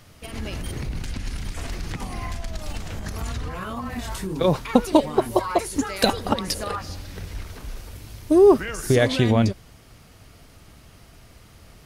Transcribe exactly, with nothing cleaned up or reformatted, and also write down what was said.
Enemy. Round two. Oh. God. Ooh, we actually won.